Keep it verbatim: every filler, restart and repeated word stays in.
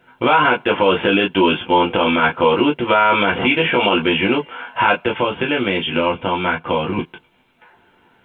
و حد فاصله دوزبن تا مکارود و مسیر شمال به جنوب حد فاصله مجلار تا مکارود.